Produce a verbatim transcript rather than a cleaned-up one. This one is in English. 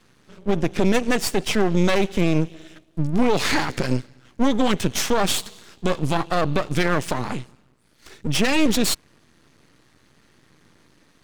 with the commitments that you're making will happen. We're going to trust but, uh, but verify. James is